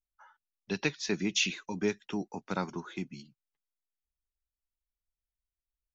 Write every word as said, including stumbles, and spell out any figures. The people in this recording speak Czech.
Detekce větších objektů opravdu chybí.